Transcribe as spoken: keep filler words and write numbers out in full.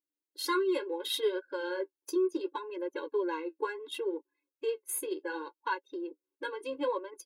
商业模式和经济方面的角度来关注 DeepSeek 的话题。那么今天我们请